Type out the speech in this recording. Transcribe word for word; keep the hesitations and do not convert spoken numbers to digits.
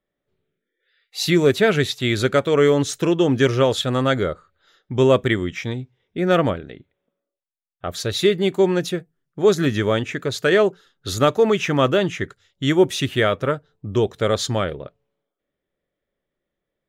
Сила тяжести, из-за которой он с трудом держался на ногах, была привычной и нормальной. А в соседней комнате, возле диванчика, стоял знакомый чемоданчик его психиатра, доктора Смайла.